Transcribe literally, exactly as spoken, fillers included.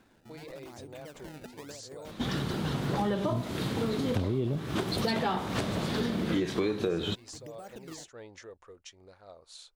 On l'a pas? Oui, il est là. D'accord. Il est supposé être juste... He saw any stranger approaching the house.